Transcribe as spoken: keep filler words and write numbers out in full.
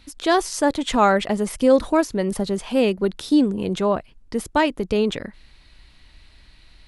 just such a charge as a skilled horseman such as Haig would keenly enjoy, despite the danger.